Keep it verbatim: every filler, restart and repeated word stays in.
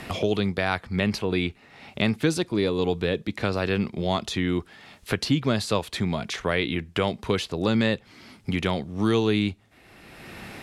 holding back mentally and physically a little bit because I didn't want to fatigue myself too much, right? You don't push the limit. You don't really